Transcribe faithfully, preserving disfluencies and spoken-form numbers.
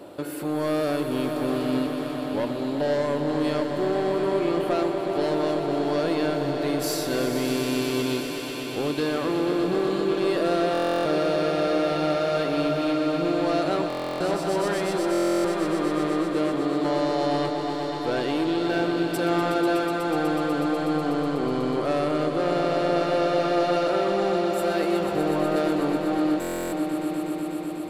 أفواهكم والله يقول الحق وهو يهدي السبيل ادعوهم لآبائهم هو أقسط عند الله فإن لم تعلموا آباءهم فإخوانكم